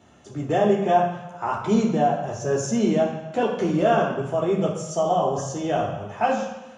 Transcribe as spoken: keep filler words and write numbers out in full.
بذلك عقيدة أساسية كالقيام بفريضة الصلاة والصيام والحج